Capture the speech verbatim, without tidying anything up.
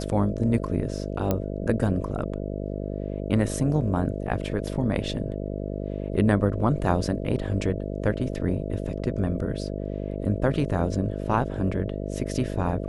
formed the nucleus of the Gun Club. In a single month after its formation, it numbered one thousand eight hundred thirty-three effective members and thirty thousand five hundred sixty-five